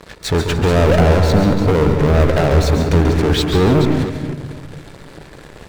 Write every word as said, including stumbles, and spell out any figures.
Search Brad Allison or Brad Allison thirty-first Springs.